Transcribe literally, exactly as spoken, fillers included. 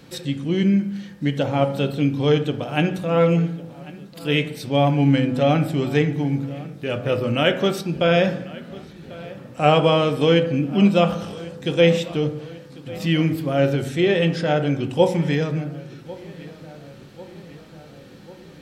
Die Grünen mit der Hauptsatzung heute beantragen, trägt zwar momentan zur Senkung der Personalkosten bei, aber sollten unsachgerechte bzw. Fehlentscheidungen getroffen werden,